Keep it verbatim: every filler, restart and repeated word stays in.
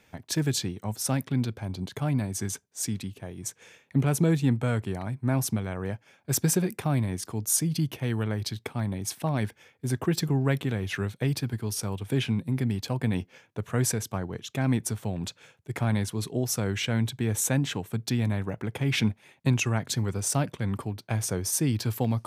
activity of cyclin-dependent kinases, C D Ks. In Plasmodium berghei, mouse malaria, a specific kinase called C D K-related kinase five is a critical regulator of atypical cell division in gametogeny, the process by which gametes are formed. The kinase was also shown to be essential for D N A replication, interacting with a cyclin called S O C to form a